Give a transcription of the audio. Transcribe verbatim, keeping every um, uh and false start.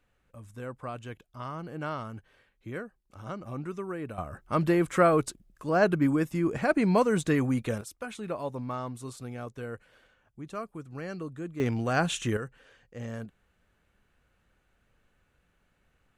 of their project On and On here on Under the Radar. I'm Dave Trout. Glad to be with you. Happy Mother's Day weekend, especially to all the moms listening out there. We talked with Randall Goodgame last year, and